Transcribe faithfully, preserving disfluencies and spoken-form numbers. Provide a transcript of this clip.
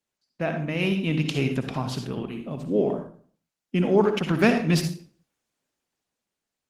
that may indicate the possibility of war. In order to prevent mis-